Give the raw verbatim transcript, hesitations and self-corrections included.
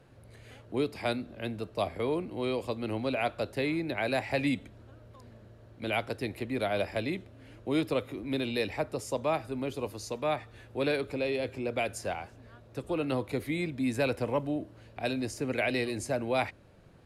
ويطحن عند الطاحون، ويؤخذ منه ملعقتين على حليب، ملعقتين كبيرة على حليب، ويترك من الليل حتى الصباح، ثم يشرب في الصباح، ولا يأكل أي أكل إلا بعد ساعة. تقول أنه كفيل بإزالة الربو على أن يستمر عليه الإنسان واحد